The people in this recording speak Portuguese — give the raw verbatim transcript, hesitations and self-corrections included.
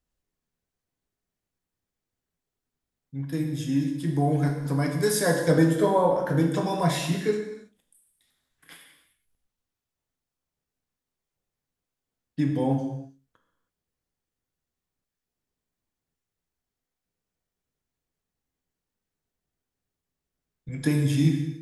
Entendi. Que bom, cara. Tomara que dê certo. Acabei de tomar, acabei de tomar uma xícara. Que bom. Entendi.